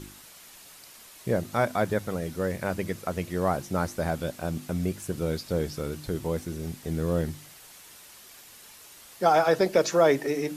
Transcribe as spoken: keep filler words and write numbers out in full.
Yeah, I, I definitely agree, and I think it's I think you're right. It's nice to have a, a, a mix of those two, so the two voices in, in the room. Yeah, I, I think that's right. It,